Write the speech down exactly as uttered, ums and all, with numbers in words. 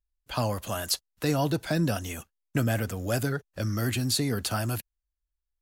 Power plants, they all depend on you. No matter the weather, emergency, or time of